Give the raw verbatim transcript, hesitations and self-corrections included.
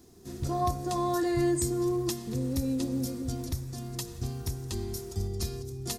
Qu'entends les oublis.